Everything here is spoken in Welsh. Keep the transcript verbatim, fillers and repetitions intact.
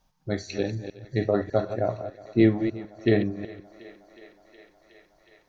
Maesllyn, ei foicotio, giw, gin.